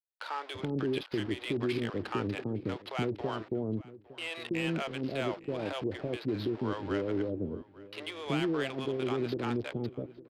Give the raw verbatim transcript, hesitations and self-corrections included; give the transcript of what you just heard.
conduit for distributing or sharing content. No platform in and of itself will help your business grow revenue. Can you elaborate a little bit on this concept?